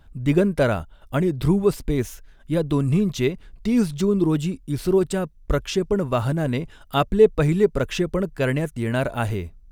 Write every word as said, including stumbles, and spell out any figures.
दिगंतरा आणि ध्रुव स्पेस या दोन्हींचे तीस जून रोजी इस्रोच्या प्रक्षेपण वाहनाने आपले पहिले प्रक्षेपण करण्यात येणार आहे.